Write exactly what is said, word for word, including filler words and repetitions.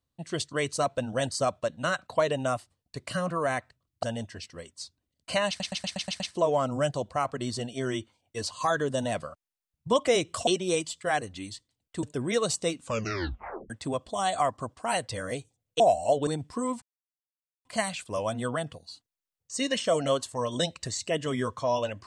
Interest rates up and rents up, but not quite enough to counteract on interest rates. Cash flow on rental properties in Erie is harder than ever. Book a eighty-eight strategies to the real estate fund to apply our proprietary all will improve cash flow on your rentals. See the show notes for a link to schedule your call and improve